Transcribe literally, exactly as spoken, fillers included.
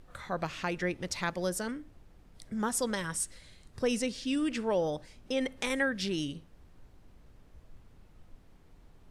carbohydrate metabolism. Muscle mass plays a huge role in energy.